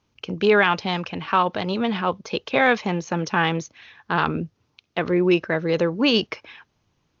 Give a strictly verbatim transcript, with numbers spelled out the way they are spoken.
can be around him, can help, and even help take care of him sometimes um, every week or every other week.